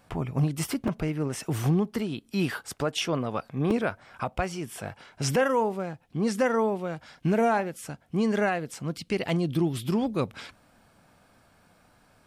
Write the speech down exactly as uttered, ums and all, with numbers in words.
поле. У них действительно появилась внутри их сплоченного мира оппозиция. Здоровая, нездоровая, нравится, не нравится. Но теперь они друг с другом